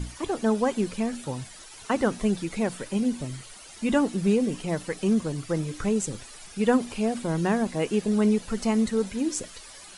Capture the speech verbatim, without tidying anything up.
I don't know what you care for. I don't think you care for anything. You don't really care for England when you praise it. You don't care for America even when you pretend to abuse it.